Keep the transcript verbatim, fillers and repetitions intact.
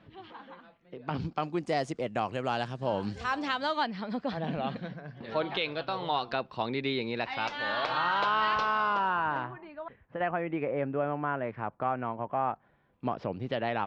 ปั๊มปั๊มกุญแจสิบเอ็ดดอกเรียบร้อยแล้วครับผมถามถามแล้วก่อนถามแล้วก่อนคนเก่งก็ต้องเหมาะกับของดีๆอย่างนี้แหละครับแสดงความยินดีกับเอมด้วยมากๆเลยครับก็น้องเขาก็เหมาะสมที่จะได้รับ